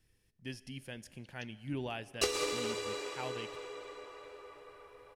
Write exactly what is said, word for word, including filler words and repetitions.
this defense can kind of utilize that speed with how they